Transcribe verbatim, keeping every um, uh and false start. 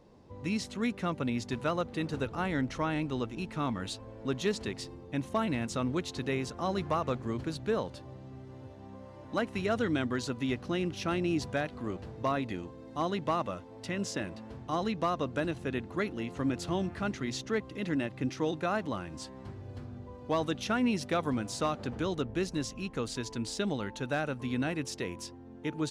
These three companies developed into the iron triangle of e-commerce, logistics, and finance on which today's Alibaba Group is built. Like the other members of the acclaimed Chinese Bat Group, Baidu, Alibaba, Tencent, Alibaba benefited greatly from its home country's strict internet control guidelines. While the Chinese government sought to build a business ecosystem similar to that of the United States, it was